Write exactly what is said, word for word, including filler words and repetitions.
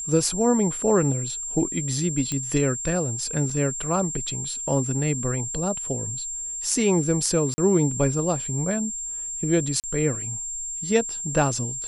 The swarming foreigners who exhibited their talents and their trumpetings on the neighboring platforms, seeing themselves ruined by the laughing man, were despairing, yet dazzled